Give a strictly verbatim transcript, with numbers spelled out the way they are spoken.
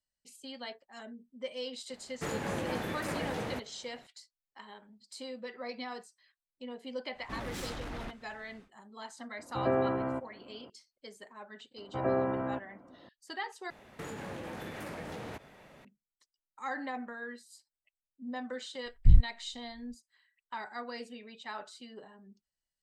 see like um, the age statistics, of course, you know, it's going to shift um, too, but right now it's, you know, if you look at the average age of a woman veteran, um, last number I saw was about like forty-eight is the average age of a woman veteran. So that's where our numbers, membership, connections are, are ways we reach out to um,